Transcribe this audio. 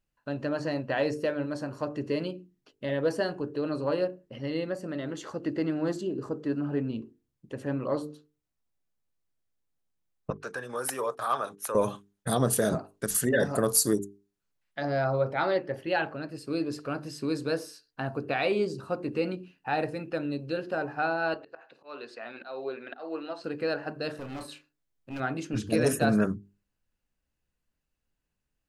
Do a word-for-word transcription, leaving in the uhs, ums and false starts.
فانت مثلا انت عايز تعمل مثلا خط تاني. يعني مثلا كنت وانا صغير، احنا ليه مثلا ما نعملش خط تاني موازي لخط نهر النيل؟ انت فاهم القصد؟ خط تاني موازي هو اتعمل بصراحة، اتعمل فعلا اه. تفريع قناة اه. السويس. آه، هو اتعمل التفريع على قناة السويس، بس قناة السويس بس انا كنت عايز خط تاني، عارف انت، من الدلتا لحد تحت خالص، يعني من اول من اول مصر كده لحد اخر مصر. انه ما عنديش انت مشكلة انت عارف أص- ان